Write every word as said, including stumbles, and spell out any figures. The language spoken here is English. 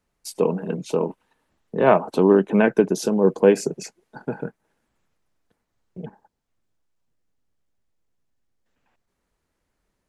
Stonehenge. So yeah, so we were connected to similar places.